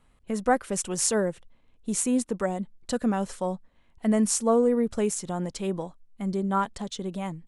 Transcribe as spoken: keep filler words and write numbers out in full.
His breakfast was served. He seized the bread, took a mouthful, and then slowly replaced it on the table, and did not touch it again.